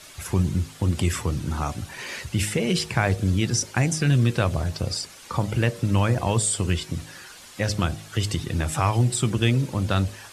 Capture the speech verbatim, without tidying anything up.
gefunden und gefunden haben. Die Fähigkeiten jedes einzelnen Mitarbeiters komplett neu auszurichten, erstmal richtig in Erfahrung zu bringen und dann